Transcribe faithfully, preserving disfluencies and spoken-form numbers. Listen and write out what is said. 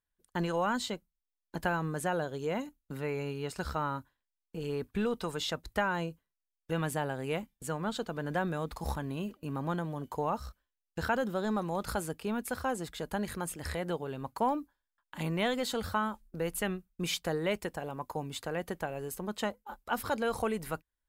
אני רואה שאתה מזל אריה, ויש לך אה, פלוטו ושבתאי במזל אריה. זה אומר שאתה בן אדם מאוד כוחני, עם המון המון כוח. ואחד הדברים המאוד חזקים אצלך, זה שכשאתה נכנס לחדר או למקום, האנרגיה שלך בעצם משתלטת על המקום, משתלטת על זה. זאת אומרת שאף אחד לא יכול להתווכח.